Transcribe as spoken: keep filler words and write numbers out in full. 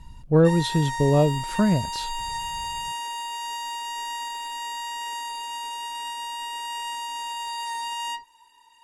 Where was his beloved France?